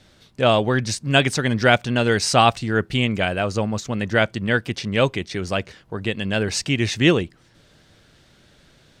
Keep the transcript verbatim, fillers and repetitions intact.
uh, we're just Nuggets are going to draft another soft European guy. That was almost when they drafted Nurkic and Jokic. It was like we're getting another Skeetishvili.